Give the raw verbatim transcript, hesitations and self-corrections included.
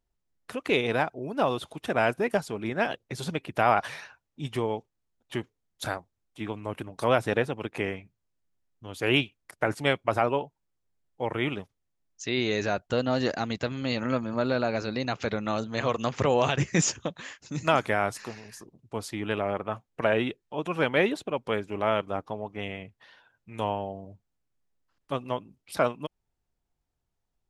creo que era una o dos cucharadas de gasolina, eso se me quitaba. Y yo, yo, o sea, digo, no, yo nunca voy a hacer eso porque, no sé, y ¿qué tal si me pasa algo horrible? Sí, exacto, no, yo- a mí también me dieron lo mismo lo de la gasolina, pero no, es mejor no probar eso. No, qué asco, es imposible, la verdad. Por ahí hay otros remedios, pero pues yo la verdad como que no, no, no, o sea, no